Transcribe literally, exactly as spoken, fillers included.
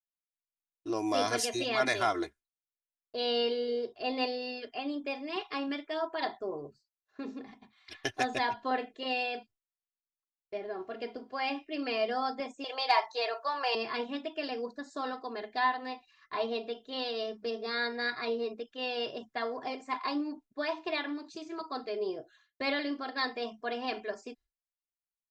Lo Sí, más porque así fíjate, manejable. el, en el, en internet hay mercado para todos. O sea, porque, perdón, porque tú puedes primero decir, mira, quiero comer, hay gente que le gusta solo comer carne, hay gente que es vegana, hay gente que está, bu- eh, o sea, hay, mu- puedes crear muchísimo contenido, pero lo importante es, por ejemplo, si